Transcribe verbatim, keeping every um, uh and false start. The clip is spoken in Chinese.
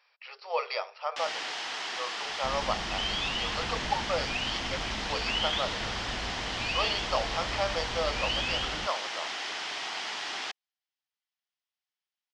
只做两餐饭的人，就是中餐和晚餐；有的更过分，一天只做一餐饭的人。所以早餐开门的早餐店很少很少。